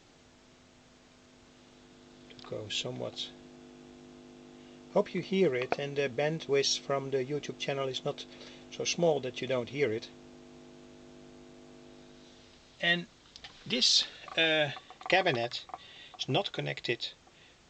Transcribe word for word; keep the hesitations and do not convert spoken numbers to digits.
to go somewhat. Hope you hear it, and the bandwidth from the YouTube channel is not so small that you don't hear it. And this uh, cabinet is not connected